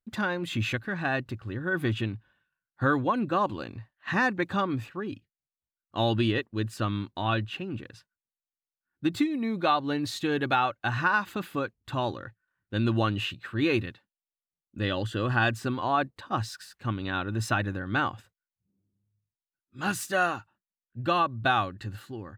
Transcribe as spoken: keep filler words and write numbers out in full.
times she shook her head to clear her vision, her one goblin had become three, albeit with some odd changes. The two new goblins stood about a half a foot taller than the ones she created. They also had some odd tusks coming out of the side of their mouth. "Master!" Gob bowed to the floor.